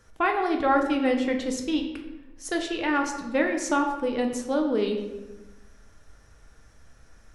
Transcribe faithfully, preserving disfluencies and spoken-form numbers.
Finally, Dorothy ventured to speak, so she asked very softly and slowly,